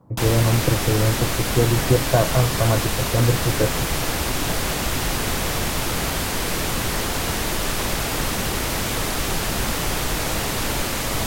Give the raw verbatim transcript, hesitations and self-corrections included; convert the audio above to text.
Requieren un procedimiento especial y cierta automatización del proceso.